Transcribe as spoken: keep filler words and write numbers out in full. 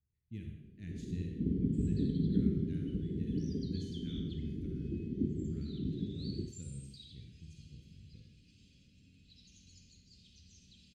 you know, etched it, and then it ground down and redid it. This is now the third round of it, so it's, yeah, it's a whole thing.